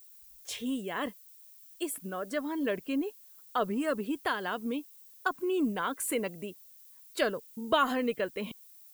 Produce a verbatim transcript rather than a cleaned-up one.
छी यार! इस नौजवान लड़के ने अभी अभी तालाब में अपनी नाक सिनक दी। चलो बाहर निकलते हैं।